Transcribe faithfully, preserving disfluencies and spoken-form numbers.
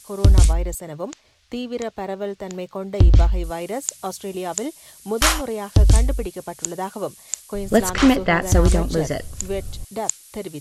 Corona virus எனவும் தீவிர பரவல் தன்மை கொண்ட இவ்வகை வைரஸ் ஆஸ்திரேலியாவில் முதன்முறையாக கண்டுபிடிக்கப்பட்டுள்ளதாகவும் குயின்ஸ்லாந்து சுகாதார அமைச்சர் வெட் டப் தெரிவித்தார்.